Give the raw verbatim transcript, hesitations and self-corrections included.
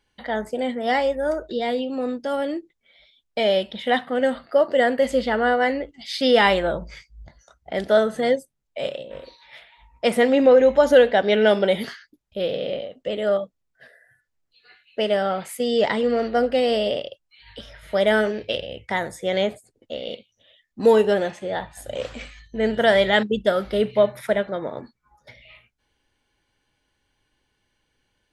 canciones de Idol y hay un montón eh, que yo las conozco, pero antes se llamaban G-Idol. Entonces, eh, es el mismo grupo, solo cambió el nombre. Eh, pero, pero sí, hay un montón que fueron eh, canciones eh, muy conocidas eh, dentro del ámbito K-pop, fueron como